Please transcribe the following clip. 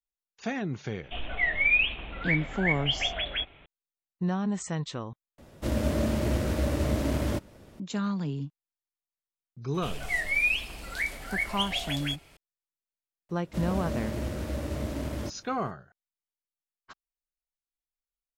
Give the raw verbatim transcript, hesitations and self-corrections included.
Fanfare. Enforce. Non-essential. Jolly. Glove. Precaution. Like no other. Scar.